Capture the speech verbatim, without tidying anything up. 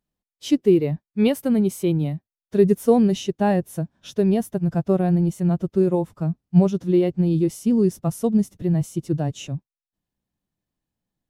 четыре. Место нанесения. Традиционно считается, что место, на которое нанесена татуировка, может влиять на ее силу и способность приносить удачу.